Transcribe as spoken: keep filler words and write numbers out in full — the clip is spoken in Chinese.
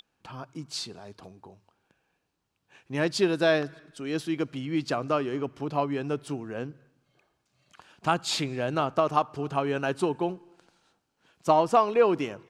他一起来同工。你还记得在主耶稣一个比喻讲到有一个葡萄园的主人，他请人呢、啊、到他葡萄园来做工。早上六点